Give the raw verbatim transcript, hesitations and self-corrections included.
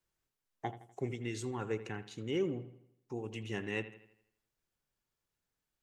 En combinaison avec un kiné ou pour du bien-être?